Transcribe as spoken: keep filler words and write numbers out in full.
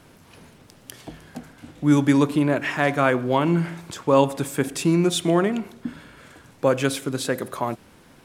We will be looking at Haggai one, twelve to fifteen this morning, but just for the sake of context.